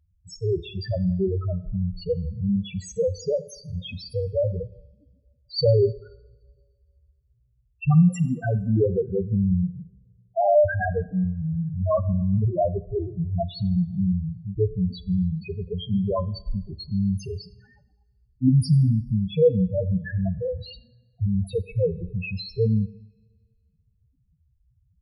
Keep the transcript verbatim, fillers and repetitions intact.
所以其实他们如果看第一天，你去设sets，你去设whatever. So come to the idea that what we all have it in marketing, advocating, and have seen the difference between typical Chinese people experiences. Into the future, and doesn't have this, and it's okay because you still